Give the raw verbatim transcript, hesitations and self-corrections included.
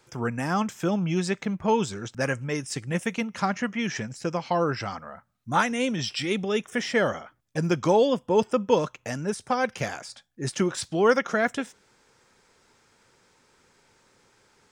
with renowned film music composers that have made significant contributions to the horror genre. My name is J. Blake Fischera, and the goal of both the book and this podcast is to explore the craft of